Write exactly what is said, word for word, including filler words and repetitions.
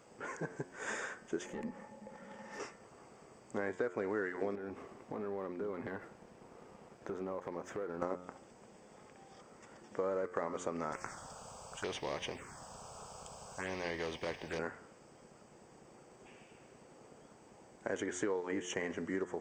Just kidding. Now he's definitely weary, wondering, wondering what I'm doing here. Doesn't know if I'm a threat or not. But I promise I'm not. Just watching. And there he goes back to dinner. As you can see, all the leaves change in beautiful